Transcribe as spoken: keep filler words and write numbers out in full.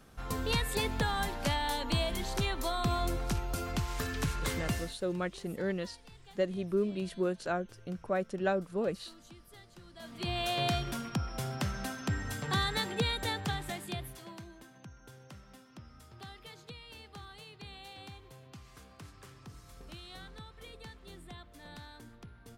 Если только веришь в него. The smith was so much in earnest that he boomed these words out in quite a loud voice.